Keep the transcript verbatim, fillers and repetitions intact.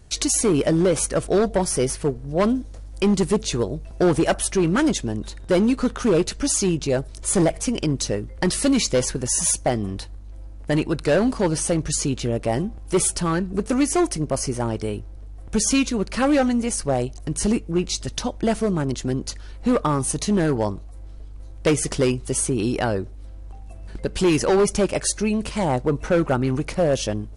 To see a list of all bosses for one individual or the upstream management, then you could create a procedure selecting into and finish this with a suspend. Then it would go and call the same procedure again, this time with the resulting boss's I D. Procedure would carry on in this way until it reached the top level management, who answer to no one, basically the C E O. But please always take extreme care when programming recursion.